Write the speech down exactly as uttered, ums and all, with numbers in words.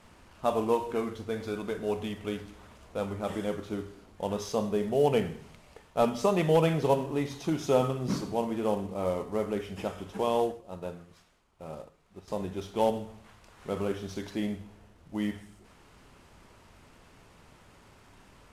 have a look, go into things a little bit more deeply than we have been able to on a Sunday morning. Um, Sunday mornings on at least two sermons, one we did on uh, Revelation chapter twelve, and then uh, the Sunday just gone, Revelation sixteen, we've